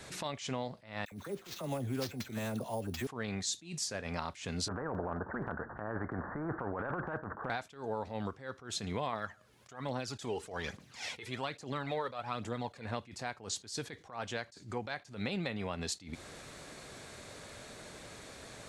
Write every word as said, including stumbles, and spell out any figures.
functional, and great for someone who doesn't demand all the differing speed setting options available on the three hundred. As you can see, for whatever type of crafter or home repair person you are, Dremel has a tool for you. If you'd like to learn more about how Dremel can help you tackle a specific project, go back to the main menu on this D V D.